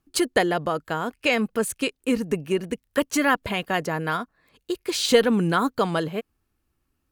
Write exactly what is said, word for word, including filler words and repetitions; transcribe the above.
کچھ طلبہ کا کیمپس کے ارد گرد کچرا پھینکا جانا ایک شرمناک عمل ہے۔